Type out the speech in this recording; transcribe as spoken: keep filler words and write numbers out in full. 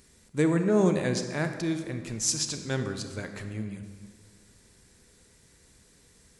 They were known as active and consistent members of that communion.